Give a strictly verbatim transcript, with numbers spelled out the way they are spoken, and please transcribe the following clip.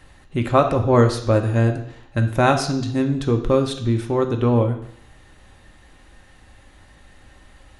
He caught the horse by the head and fastened him to a post before the door.